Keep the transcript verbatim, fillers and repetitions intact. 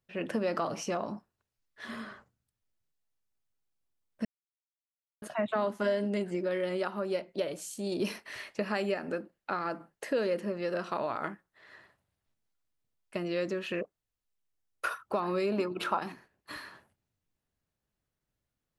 是特别搞笑。蔡少芬那几个人，然后演演戏，就他演的啊，特别特别的好玩儿，感觉就是广为流传。